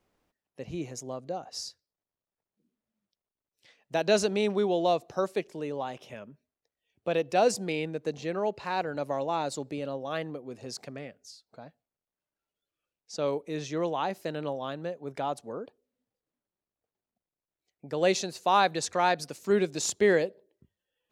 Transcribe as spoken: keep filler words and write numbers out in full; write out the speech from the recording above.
that he has loved us. That doesn't mean we will love perfectly like him, but it does mean that the general pattern of our lives will be in alignment with his commands, okay? So is your life in an alignment with God's word? Galatians five describes the fruit of the Spirit